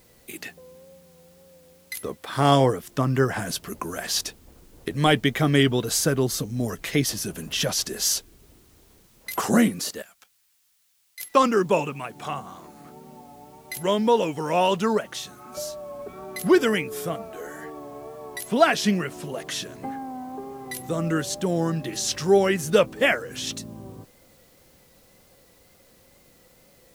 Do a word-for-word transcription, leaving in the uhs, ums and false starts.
The power of Thunder has progressed. It might become able to settle some more cases of injustice. Crane Step. Thunderbolt in my palm. Rumble over all directions. Withering thunder. Flashing reflection. Thunderstorm destroys the perished.